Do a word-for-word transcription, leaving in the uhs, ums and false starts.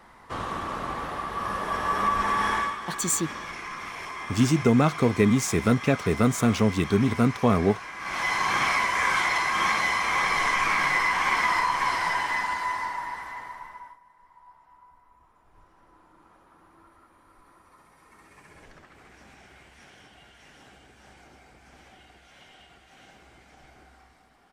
Participe. Visite Danemark organise ces vingt-quatre et vingt-cinq janvier deux mille vingt-trois un workshop.